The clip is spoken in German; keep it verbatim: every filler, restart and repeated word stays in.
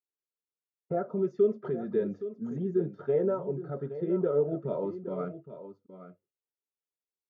Herr Kommissionspräsident, Sie sind Trainer und Kapitän der Europaauswahl.